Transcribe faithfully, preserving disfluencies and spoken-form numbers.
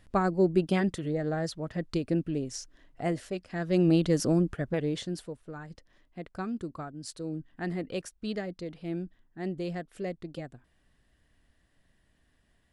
Pago began to realize what had taken place. Elphick, having made his own preparations for flight, had come to Gardenstone and had expedited him, and they had fled together.